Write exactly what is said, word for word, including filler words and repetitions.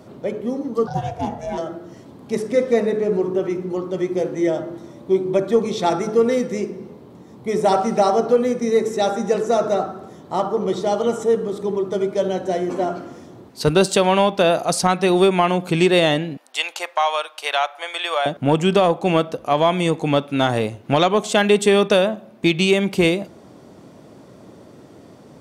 भाई क्यों किसके कहने पे मुलतवी मुलतवी कर दिया? कोई बच्चों की शादी तो नहीं थी, कोई ज़ाती दावत तो नहीं थी, एक सियासी जलसा था। आपको मशावरत से उसको मुलतवी करना चाहिए था। संदसि चवणो त असां ते उहे माण्हू खिली रहिया आहिनि जिन खे पावर खैरात में मिलियो आहे। मौजूदा हुकूमत अवामी हुकूमत न आहे। मौला बख्श चांडे चयो त पी डी एम खे